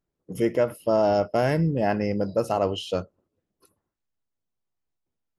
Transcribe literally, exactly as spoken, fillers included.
وفي كفة فاهم يعني متداس على وشها.